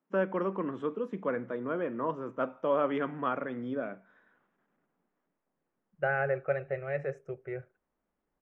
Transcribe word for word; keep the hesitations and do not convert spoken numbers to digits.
está de acuerdo con nosotros y cuarenta y nueve no, o sea, está todavía más reñida. Dale, el cuarenta y nueve es estúpido.